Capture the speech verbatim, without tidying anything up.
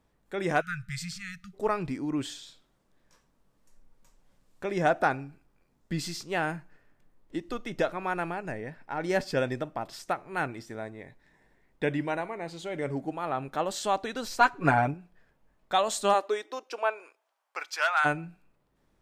kelihatan bisnisnya itu kurang diurus. Kelihatan bisnisnya itu tidak kemana-mana ya, alias jalan di tempat, stagnan istilahnya. Dan di mana-mana sesuai dengan hukum alam, kalau sesuatu itu stagnan, kalau sesuatu itu cuman berjalan